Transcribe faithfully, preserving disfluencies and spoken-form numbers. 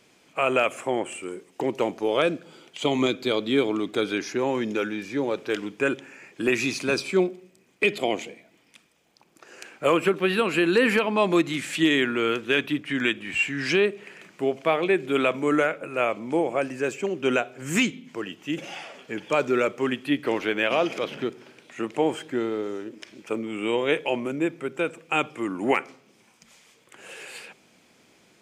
à la France contemporaine, sans m'interdire, le cas échéant, une allusion à telle ou telle législation étrangère. Alors, Monsieur le Président, j'ai légèrement modifié l'intitulé du sujet pour parler de la, la moralisation de la vie politique et pas de la politique en général, parce que je pense que ça nous aurait emmené peut-être un peu loin.